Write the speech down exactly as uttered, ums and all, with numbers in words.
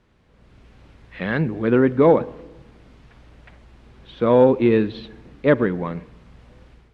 and whither it goeth. So is everyone